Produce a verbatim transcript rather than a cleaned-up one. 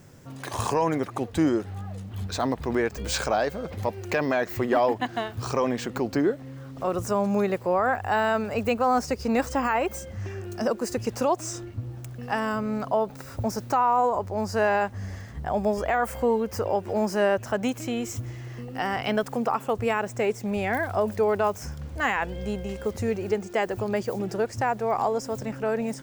Groninger cultuur samen proberen te beschrijven. Wat kenmerkt voor jou Groningse cultuur? Oh, dat is wel moeilijk hoor. Um, ik denk wel een stukje nuchterheid. Ook een stukje trots. Um, op onze taal, op, onze, op ons erfgoed, op onze tradities. Uh, en dat komt de afgelopen jaren steeds meer. Ook doordat nou ja, die, die cultuur, de identiteit ook wel een beetje onder druk staat door alles wat er in Groningen is